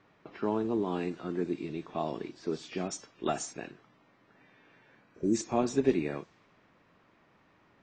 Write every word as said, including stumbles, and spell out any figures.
drawing a line under the inequality, so it's just less than. Please pause the video